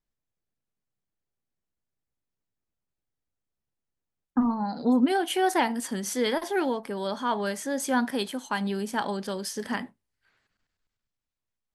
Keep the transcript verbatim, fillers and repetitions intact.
嗯，我没有去过这两个城市，但是如果给我的话，我也是希望可以去环游一下欧洲试看。